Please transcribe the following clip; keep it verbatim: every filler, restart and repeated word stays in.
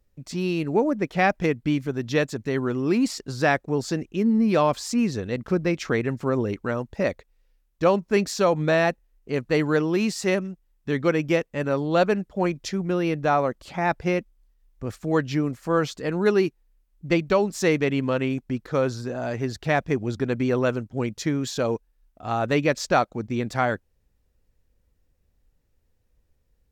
Dean, what would the cap hit be for the Jets if they release Zach Wilson in the offseason? And could they trade him for a late-round pick? Don't think so, Matt. If they release him, they're going to get an eleven point two million dollars cap hit before June first. And really, they don't save any money because uh, his cap hit was going to be eleven point two. So uh, they get stuck with the entire